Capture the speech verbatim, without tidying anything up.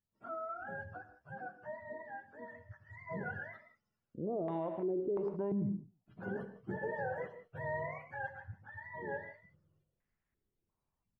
Não, como é que é isso daí?